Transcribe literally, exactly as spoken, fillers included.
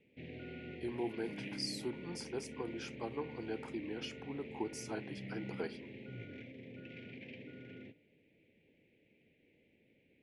Im Moment des Zündens lässt man die Spannung an der Primärspule kurzzeitig einbrechen.